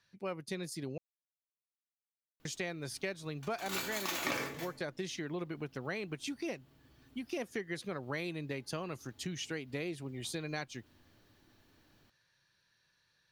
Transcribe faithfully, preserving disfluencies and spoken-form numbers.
people have a tendency to want to understand the scheduling. But I mean, granted, it worked out this year a little bit with the rain, but you can't you can't figure it's going to rain in Daytona for two straight days when you're sending out your